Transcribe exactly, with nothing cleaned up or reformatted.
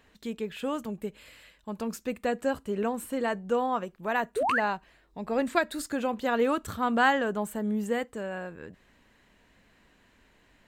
quelque chose, donc t'es, en tant que spectateur, t'es lancé là-dedans avec, voilà, toute la... Encore une fois, tout ce que Jean-Pierre Léaud trimballe dans sa musette... Euh...